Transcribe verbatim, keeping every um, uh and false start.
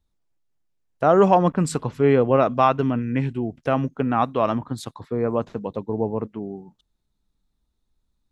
تعال نروح أماكن ثقافية برا- بعد ما نهدوا وبتاع، ممكن نعدوا على أماكن ثقافية بقى، تبقى تجربة برضو.